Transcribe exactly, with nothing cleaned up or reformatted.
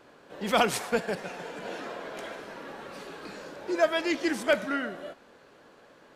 Il va le faire. Il avait dit qu'il le ferait plus.